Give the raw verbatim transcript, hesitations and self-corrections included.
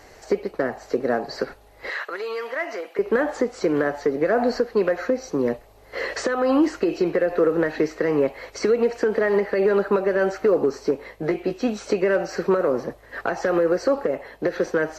пятнадцати градусов. В Ленинграде пятнадцать-семнадцать градусов, небольшой снег. Самая низкая температура в нашей стране сегодня в центральных районах Магаданской области до пятидесяти градусов мороза, а самая высокая до шестнадцати